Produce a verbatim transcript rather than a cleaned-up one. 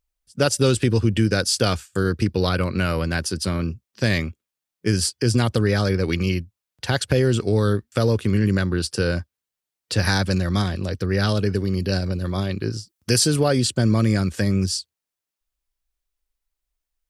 that's those people who do that stuff for people I don't know, and that's its own thing, is is not the reality that we need taxpayers or fellow community members to to have in their mind. Like, the reality that we need to have in their mind is, this is why you spend money on things